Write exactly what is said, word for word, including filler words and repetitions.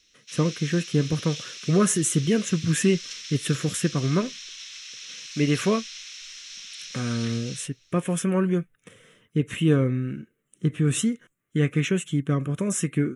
C'est vraiment quelque chose qui est important. Pour moi, c'est, c'est bien de se pousser et de se forcer par moment, mais des fois, euh, c'est pas forcément le mieux. Et puis, euh, et puis aussi, il y a quelque chose qui est hyper important, c'est que